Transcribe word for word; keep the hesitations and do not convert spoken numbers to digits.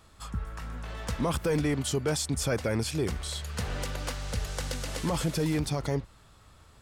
Mach dein Leben zur besten Zeit deines Lebens. Mach hinter jeden Tag ein